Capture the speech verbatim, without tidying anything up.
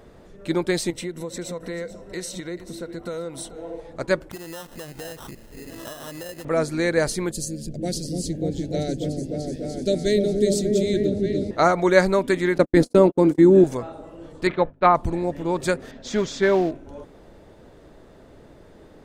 que não tem sentido você só ter esse direito com setenta anos. Até porque no Norte e Nordeste a, a média brasileira é acima de cinquenta anos de idade. Também não tem sentido a mulher não ter direito à pensão quando viúva. Tem que optar por um ou por outro. Se o seu